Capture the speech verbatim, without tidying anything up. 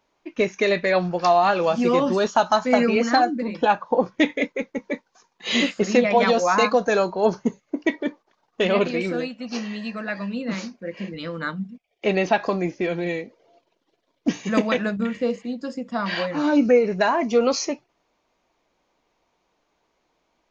que es que le pega un bocado a algo, así que tú Dios, esa pasta pero un tiesa, tú te hambre. la comes. Y Ese fría y pollo agua. seco te lo comes. Es Mira que yo horrible. soy tiquismiqui con la comida, ¿eh? Pero es que tenía un hambre. En esas condiciones. Los, bue- los dulcecitos sí estaban buenos. Ay, verdad, yo no sé